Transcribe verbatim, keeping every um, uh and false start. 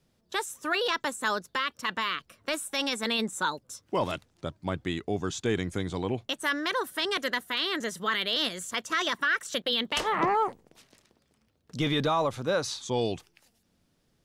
Just three episodes back to back. This thing is an insult. Well, that, that might be overstating things a little. It's a middle finger to the fans is what it is. I tell you, Fox should be in bed. Give you a dollar for this. Sold.